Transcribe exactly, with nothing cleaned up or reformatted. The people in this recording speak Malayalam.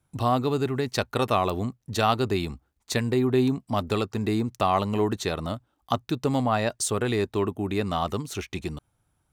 ഭാഗവതരുടെ ചക്രതാളവും ജാഗതെയും ചെണ്ടയുടെയും മദ്ദളത്തിന്റെയും താളങ്ങളോട് ചേർന്ന് അത്യുത്തമമായ സ്വരലയത്തോടുകൂടിയ നാദം സൃഷ്ടിക്കുന്നു.